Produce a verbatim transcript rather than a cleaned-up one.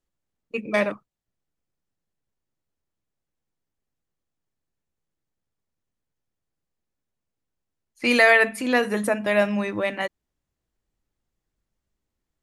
Sí, claro. Sí, la verdad, sí, las del Santo eran muy buenas.